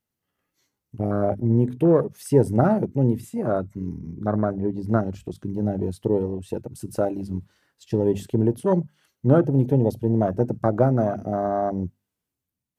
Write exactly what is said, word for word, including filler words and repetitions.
А, никто, все знают, ну не все, а нормальные люди знают, что Скандинавия строила у себя там социализм с человеческим лицом, но этого никто не воспринимает. Это поганая, а,